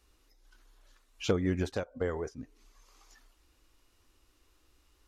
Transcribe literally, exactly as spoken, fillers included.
So you just have to bear with me.